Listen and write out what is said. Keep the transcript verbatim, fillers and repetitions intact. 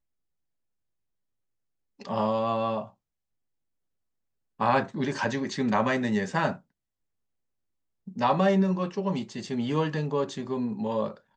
아, 아, 우리 가지고 지금 남아있는 예산? 남아있는 거 조금 있지. 지금 이월 된 거 지금 뭐